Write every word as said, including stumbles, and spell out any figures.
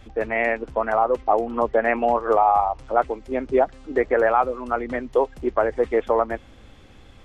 tener con helados. Aún no tenemos la, la conciencia de que el helado es un alimento y parece que solamente